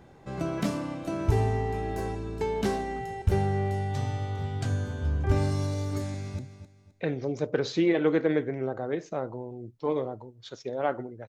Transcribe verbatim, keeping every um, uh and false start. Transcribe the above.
Entonces, pero sí, es lo que te meten en la cabeza con todo, la co- sociedad, la comunicación.